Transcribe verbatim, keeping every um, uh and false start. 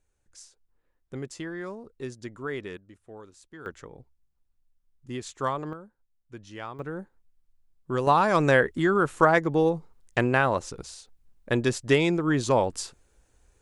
The material is degraded before the spiritual. The astronomer, the geometer, rely on their irrefragable analysis and disdain the results